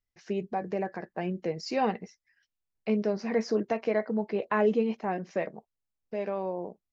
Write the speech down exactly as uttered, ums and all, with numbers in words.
feedback de la carta de intenciones. Entonces resulta que era como que alguien estaba enfermo, pero